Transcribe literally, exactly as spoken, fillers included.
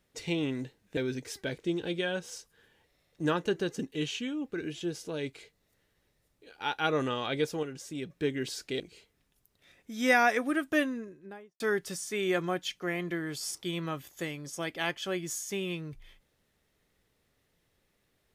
contained that I was expecting, I guess. Not that that's an issue, but it was just like, I, I don't know. I guess I wanted to see a bigger scale. Yeah, it would have been nicer to see a much grander scheme of things, like actually seeing